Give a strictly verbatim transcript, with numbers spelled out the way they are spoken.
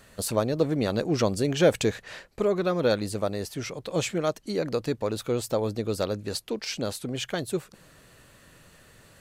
do wymiany urządzeń grzewczych. Program realizowany jest już od ośmiu lat i jak do tej pory skorzystało z niego zaledwie stu trzynastu mieszkańców.